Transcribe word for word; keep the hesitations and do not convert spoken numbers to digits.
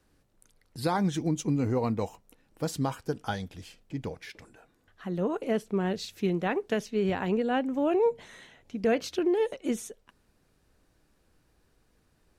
Sagen Sie uns, unseren Hörern doch, was macht denn eigentlich die Deutschstunde? Hallo, erstmal vielen Dank, dass wir hier eingeladen wurden. Die Deutschstunde ist